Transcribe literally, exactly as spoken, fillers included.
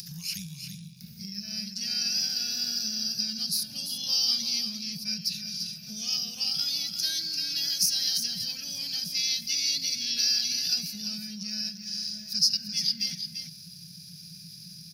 الرحيم. إذا جاء نصر الله والفتح ورأيت الناس يدخلون في دين الله أفواجا فسبح